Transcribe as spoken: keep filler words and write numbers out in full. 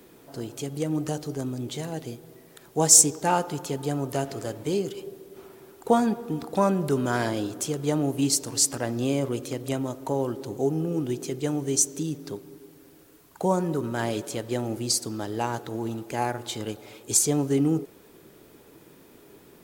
e ti abbiamo dato da mangiare, o assetato e ti abbiamo dato da bere? Quando, quando mai ti abbiamo visto straniero e ti abbiamo accolto, o nudo e ti abbiamo vestito? Quando mai ti abbiamo visto malato o in carcere e siamo venuti